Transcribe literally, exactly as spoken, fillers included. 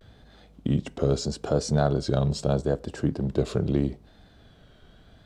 each person's personality understands they have to treat them differently.